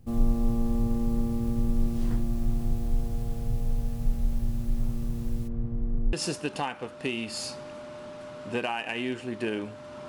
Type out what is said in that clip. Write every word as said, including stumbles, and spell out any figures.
This is the type of piece that I, I usually do.